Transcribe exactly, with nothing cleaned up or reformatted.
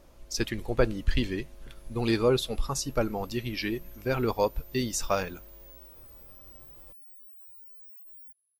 C'est une compagnie privée, dont les vols sont principalement dirigés vers l'Europe et Israël.